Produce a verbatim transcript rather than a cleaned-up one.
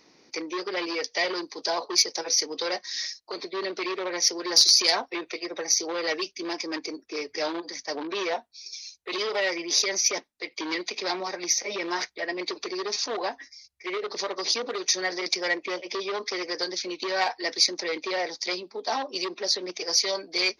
entendido que la libertad de los imputados a juicio de esta persecutora constituye un peligro para la seguridad de la sociedad, un peligro para la seguridad de la víctima que, que, que aún está con vida, peligro para las diligencias pertinentes que vamos a realizar y además claramente un peligro de fuga, criterio que fue recogido por el Tribunal de Derecho y Garantías de Quellón, que decretó en definitiva la prisión preventiva de los tres imputados y dio un plazo de investigación de